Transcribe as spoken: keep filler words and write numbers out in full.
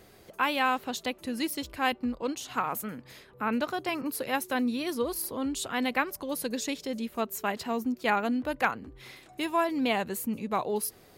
Eier, versteckte Süßigkeiten und Hasen. Andere denken zuerst an Jesus und eine ganz große Geschichte, die vor zweitausend Jahren begann. Wir wollen mehr wissen über Ostern.